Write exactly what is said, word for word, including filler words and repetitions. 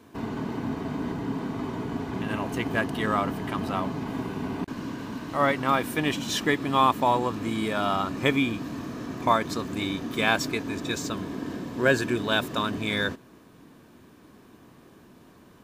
And then I'll take that gear out if it comes out. Alright, now I've finished scraping off all of the uh, heavy parts of the gasket. There's just some residue left on here.